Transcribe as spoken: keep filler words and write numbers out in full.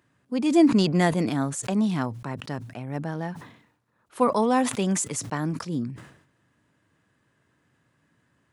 We didn't need nothing else anyhow, piped up Arabella, for all our things is pan clean.